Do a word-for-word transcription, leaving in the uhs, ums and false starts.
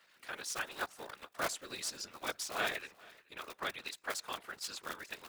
kind of signing up for, and the press releases and the website, and you know they'll probably do these press conferences where everything looks